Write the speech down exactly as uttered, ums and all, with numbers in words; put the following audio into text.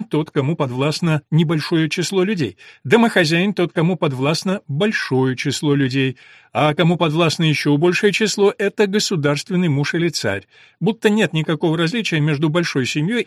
тот, кому подвластно небольшое число людей. Домохозяин — тот, кому подвластно большое число людей. А кому подвластно еще большее число — это государственный муж или царь. Будто нет никакого различия между большой семьей